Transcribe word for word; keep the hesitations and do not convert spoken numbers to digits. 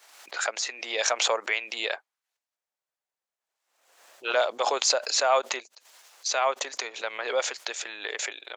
خمسين دقيقة خمسة وأربعين دقيقة. لا باخد ساعة وتلت ساعة وتلت لما تبقى في في في